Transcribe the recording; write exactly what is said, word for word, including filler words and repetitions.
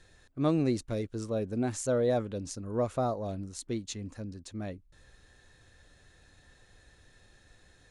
Among these papers lay the necessary evidence and a rough outline of the speech he intended to make.